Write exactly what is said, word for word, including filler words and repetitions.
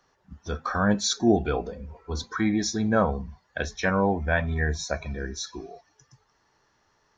The current school building was previously known as General Vanier Secondary School.